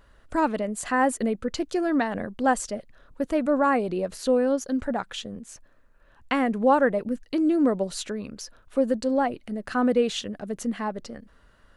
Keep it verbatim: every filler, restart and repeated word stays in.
Providence has in a particular manner blessed it with a variety of soils and productions, and watered it with innumerable streams for the delight and accommodation of its inhabitants.